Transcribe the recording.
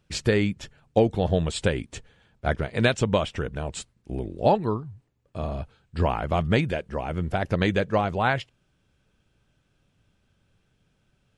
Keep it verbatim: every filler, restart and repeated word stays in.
State, Oklahoma State. Back to, and that's a bus trip. Now, it's a little longer uh, drive. I've made that drive. In fact, I made that drive last